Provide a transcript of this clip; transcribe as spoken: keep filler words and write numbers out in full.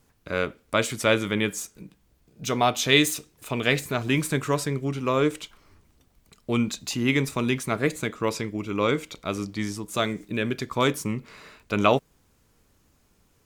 Äh, beispielsweise, wenn jetzt Ja'Marr Chase von rechts nach links eine Crossing-Route läuft und T. Higgins von links nach rechts eine Crossing-Route läuft, also die sich sozusagen in der Mitte kreuzen, dann laufen